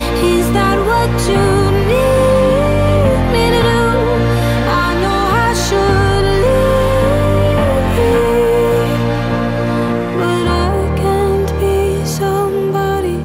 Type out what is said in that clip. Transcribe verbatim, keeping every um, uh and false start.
Is that what you need me to do? I know I should leave, but I can't be somebody